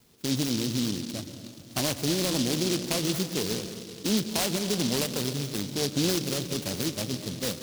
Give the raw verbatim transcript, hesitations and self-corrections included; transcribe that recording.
정신은 정신이니까. 아마 정유라가 모든 걸 파악했을 때 이미 파악했는데도 몰랐다고 했을 수도 있고, 정면에 들어갈 때 자세히 봤을 텐데,